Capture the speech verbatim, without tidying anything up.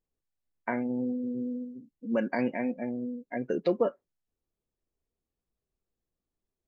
ăn mình ăn ăn ăn ăn tự túc á.